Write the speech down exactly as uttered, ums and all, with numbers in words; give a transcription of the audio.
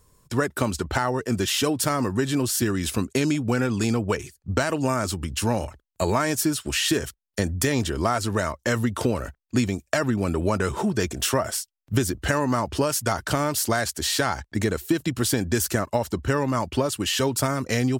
threat comes to power in the Showtime original series from Emmy winner Lena Waithe. Battle lines will be drawn, alliances will shift, and danger lies around every corner, leaving everyone to wonder who they can trust. Visit ParamountPlus.com slash The Shot to get a fifty percent discount off the Paramount Plus with Showtime annual